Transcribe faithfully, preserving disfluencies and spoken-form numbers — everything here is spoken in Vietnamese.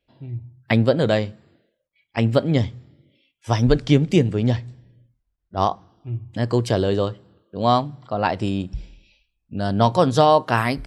Anh vẫn ở đây, anh vẫn nhảy và anh vẫn kiếm tiền với nhảy. Đó, ừ. là câu trả lời rồi, đúng không? Còn lại thì nó còn do cái